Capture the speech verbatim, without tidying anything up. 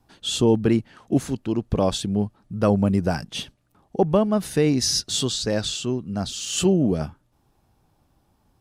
sobre o futuro próximo da humanidade. Obama fez sucesso na sua